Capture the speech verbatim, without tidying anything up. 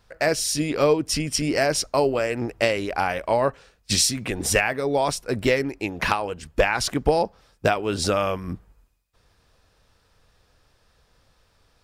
S C O T T S O N A I R. Did you see Gonzaga lost again in college basketball? That was... um.